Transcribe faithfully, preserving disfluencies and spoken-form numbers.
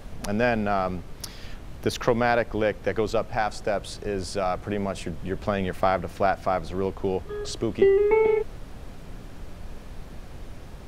And then um, this chromatic lick that goes up half steps is uh, pretty much you're, you're playing your five to flat five. It's real cool, spooky.